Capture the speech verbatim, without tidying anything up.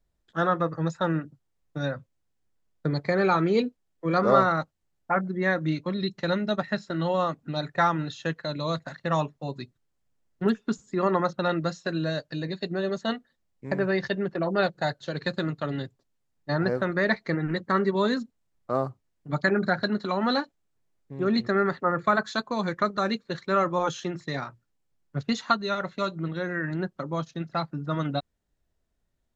انا ببقى مثلا في في مكان العميل، اه. ولما حد بي- بيقول لي الكلام ده بحس ان هو ملكعة من الشركة، اللي هو تأخير على الفاضي. مش في الصيانة مثلا، بس اللي اللي جه في دماغي مثلا حاجة امم. زي خدمة العملاء بتاعت شركات الإنترنت. يعني حلو. لسه امبارح كان النت عندي بايظ، اه. وبكلم بتاع خدمة العملاء، يقول لي امم. تمام احنا هنرفع لك شكوى وهيترد عليك في خلال أربعة وعشرين ساعة. مفيش حد يعرف يقعد من غير النت أربعة وعشرين ساعة في الزمن ده.